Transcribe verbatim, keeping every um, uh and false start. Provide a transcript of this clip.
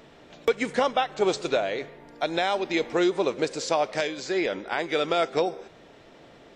But you've come back to us today, and now with the approval of Mr Sarkozy and Angela Merkel,